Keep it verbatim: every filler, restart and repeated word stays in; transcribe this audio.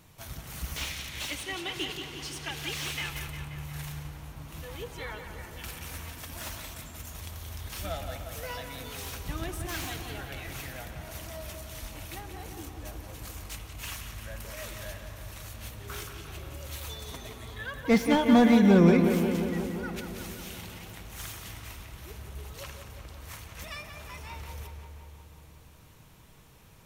It's now Mindy. She's got these now. The leaves are on her now. Well, like, I mean... No, it's not Mindy out there. It's not Mindy. It's not Muddy Louie.